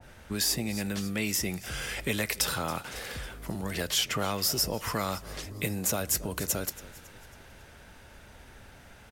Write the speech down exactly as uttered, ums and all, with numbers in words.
He was singing an amazing Elektra from Richard Strauss's opera in Salzburg. It's